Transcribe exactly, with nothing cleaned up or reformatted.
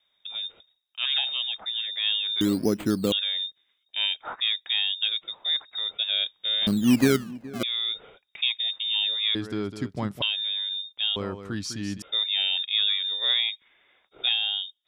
What your belt? Um, you did. Is the two point five precedes.